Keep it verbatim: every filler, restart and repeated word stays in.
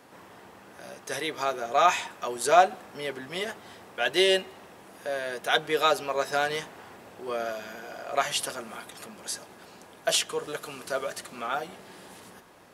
التهريب هذا راح أو زال مية بالمية، بعدين تعبي غاز مرة ثانية وراح يشتغل معك الكمبرسر. أشكر لكم متابعتكم معي.